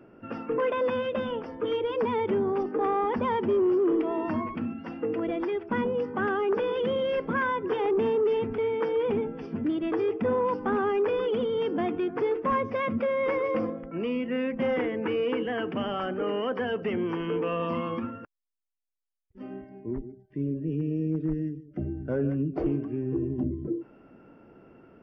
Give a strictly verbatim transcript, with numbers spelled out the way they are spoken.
ಉಪ್ಪಿ ನೀರು ಹಂಚಿಗೆ